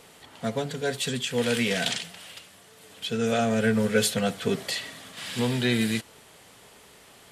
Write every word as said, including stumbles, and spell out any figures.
Ma quanto carcere ci voleria? Se doveva avere un resto a tutti. Non devi dire.